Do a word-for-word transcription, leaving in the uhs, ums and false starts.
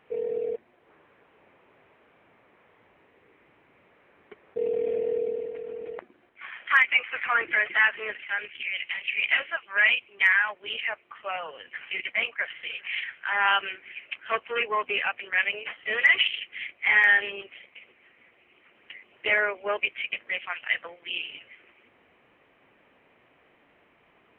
Hi, thanks for calling First Avenue Substitute Entry. As of right now, we have closed due to bankruptcy. Um, hopefully we'll be up and running soonish, and there will be ticket refunds, I believe.